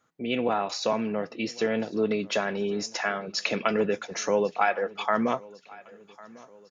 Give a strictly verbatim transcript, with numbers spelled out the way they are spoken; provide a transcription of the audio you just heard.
Meanwhile, some northeastern Lunigianese towns came under the control of either Parma.